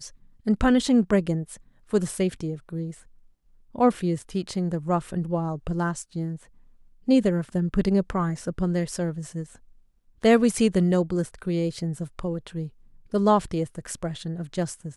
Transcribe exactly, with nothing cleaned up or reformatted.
and punishing brigands for the safety of Greece. Orpheus teaching the rough and wild Pelasgians, neither of them putting a price upon their services. There we see the noblest creations of poetry, the loftiest expression of justice.